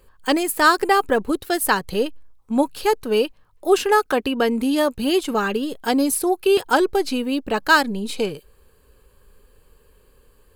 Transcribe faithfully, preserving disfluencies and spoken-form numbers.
અને સાગના પ્રભુત્વ સાથે, મુખ્યત્વે ઉષ્ણકટિબંધીય ભેજવાળી અને સૂકી અલ્પજીવી પ્રકારની છે.